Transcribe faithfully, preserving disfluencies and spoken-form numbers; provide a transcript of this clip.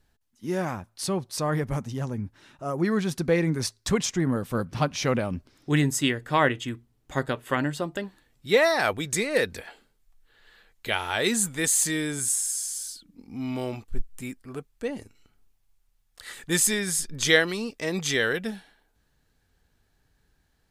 Yeah, so sorry about the yelling. Uh, we were just debating this Twitch streamer for Hunt Showdown. We didn't see your car. Did you park up front or something? Yeah, we did. Guys, this is Mon Petit Lapin. This is Jeremy and Jared.